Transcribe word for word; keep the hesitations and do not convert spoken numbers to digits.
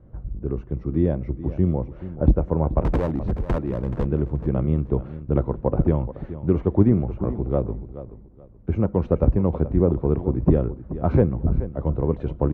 de los que en su día nos opusimos a esta forma parcial y sectaria de entender el funcionamiento de la corporación, de los que acudimos al juzgado. Es una constatación objetiva del Poder Judicial, ajeno a controversias políticas.